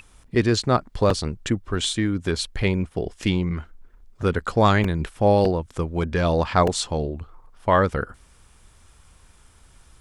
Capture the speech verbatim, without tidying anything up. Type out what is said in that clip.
It is not pleasant to pursue this painful theme, the decline and fall of the Waddell household, farther.